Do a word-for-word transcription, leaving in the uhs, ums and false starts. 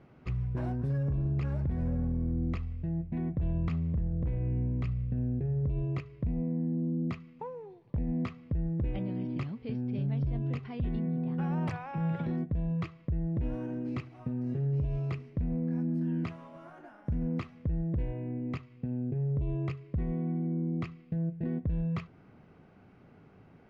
안녕하세요. 베스트 엠알 샘플 파일입니다.